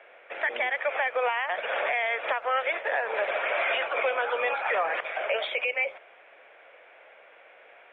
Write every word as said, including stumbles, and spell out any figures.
Itaquera que eu pego lá, estavam é, avisando. Isso foi mais ou menos que hora? Eu cheguei na